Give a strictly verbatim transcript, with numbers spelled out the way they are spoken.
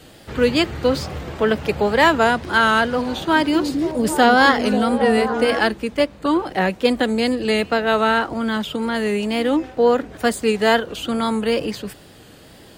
Proyectos por los que cobraba a los usuarios, usaba el nombre de este arquitecto, a quien también le pagaba una suma de dinero por facilitar su nombre y su